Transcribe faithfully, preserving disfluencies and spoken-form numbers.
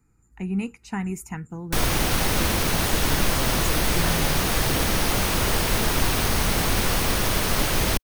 A unique Chinese temple located